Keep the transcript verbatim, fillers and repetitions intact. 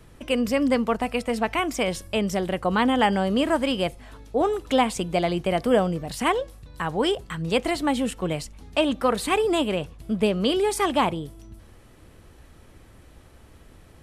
que ens hem d'emportar aquestes vacances? Ens el recomana la Noemí Rodríguez, un clàssic de la literatura universal, avui amb lletres majúscules, El corsari negre, d'Emilio Salgari.